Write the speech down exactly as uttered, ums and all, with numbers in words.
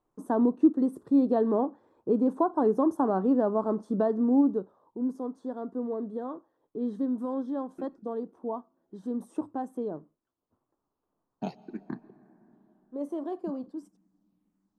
Ça m'occupe l'esprit également et des fois, par exemple, ça m'arrive d'avoir un petit bad mood ou me sentir un peu moins bien et je vais me venger en fait dans les poids. Je vais me surpasser, hein. Mais c'est vrai que oui, tout ce